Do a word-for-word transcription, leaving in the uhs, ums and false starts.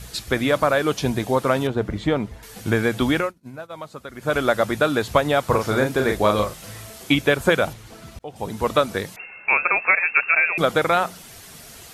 pedía para él ochenta y cuatro años de prisión. Le detuvieron nada más aterrizar en la capital de España, procedente de Ecuador. Y tercera, ojo, importante, Inglaterra